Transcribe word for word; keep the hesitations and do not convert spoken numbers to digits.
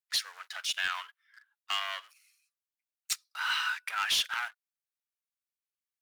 scored one touchdown. Um, uh, gosh, I,